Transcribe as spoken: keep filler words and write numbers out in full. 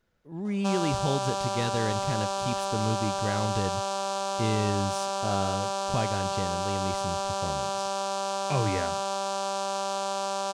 really holds it together and kind of keeps the movie grounded is uh, Qui-Gon Jinn and Liam Neeson's performance. Oh, yeah.